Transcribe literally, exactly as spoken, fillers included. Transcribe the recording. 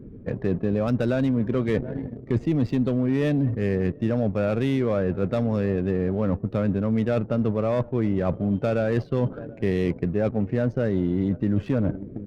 Te, te levanta el ánimo y creo que, que sí, me siento muy bien, eh, tiramos para arriba, eh, tratamos de, de, bueno, justamente no mirar tanto para abajo y apuntar a eso que, que te da confianza y, y te ilusiona.